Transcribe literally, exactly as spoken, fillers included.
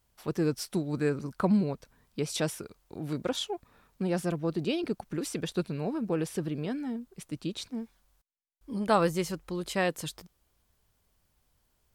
вот этот стул, вот этот комод я сейчас выброшу, но я заработаю денег и куплю себе что-то новое, более современное, эстетичное. Ну да, вот здесь вот получается, что